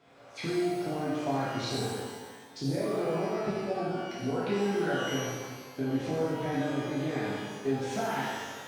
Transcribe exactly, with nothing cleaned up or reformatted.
three point five percent. Today, there are more people working in America than before the pandemic began. In fact,